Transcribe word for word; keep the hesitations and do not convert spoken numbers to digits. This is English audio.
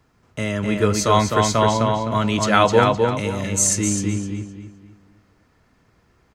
and we and go we song, go song for song, song on each on album, album and see